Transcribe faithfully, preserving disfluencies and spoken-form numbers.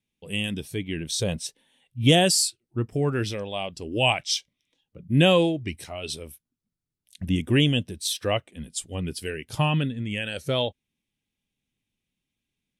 and a figurative sense. Yes, reporters are allowed to watch, but no, because of the agreement that's struck, and it's one that's very common in the N F L,